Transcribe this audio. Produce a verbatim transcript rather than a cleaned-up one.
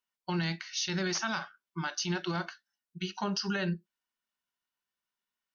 Honek xede bezala, matxinatuak bi kontsulen